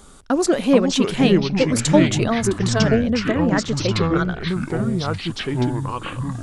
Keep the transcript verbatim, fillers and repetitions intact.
I was not here I when she came. When it was told she asked for time in a very agitated manner. In a very agitated manner.